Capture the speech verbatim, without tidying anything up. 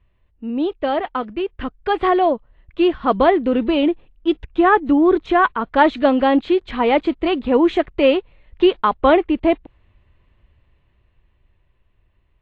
मी तर अगदी थक्क झालो की हबल दुर्बीण इतक्या दूरच्या आकाशगंगांची छायाचित्रे घेऊ शकते की आपण तिथे